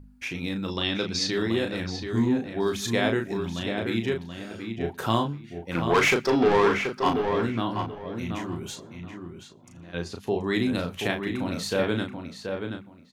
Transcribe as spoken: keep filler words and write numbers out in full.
in the land of Assyria and who were scattered in the land of Egypt will come and worship the Lord on the holy mountain in Jerusalem. And that is the full reading of chapter twenty-seven of